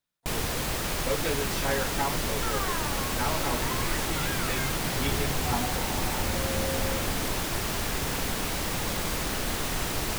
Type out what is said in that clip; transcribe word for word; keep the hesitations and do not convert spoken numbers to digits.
What does the Shire Council do? Now how meeting council.